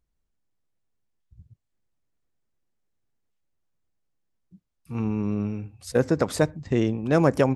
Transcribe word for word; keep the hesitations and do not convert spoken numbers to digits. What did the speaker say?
Ừm, sở thích đọc sách thì nếu mà trong